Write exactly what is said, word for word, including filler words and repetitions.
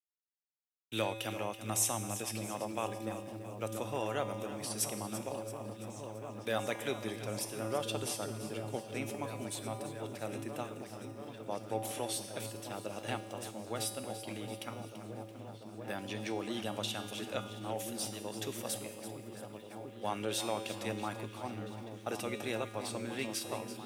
Lagkamraterna samlades kring Adam Wallgren för att få höra vem den mystiska mannen var. Det enda klubbdirektören Steven Rush hade sagt under det korta informationsmötet på hotellet i Dublin var att Bob Frost efterträdare hade hämtats från Western Hockey League i Kanada. Den juniorligan var känd för sitt öppna, offensiva och tuffa spel. Wonders lagkapten Michael Connor hade tagit reda på att Samuel Ringstad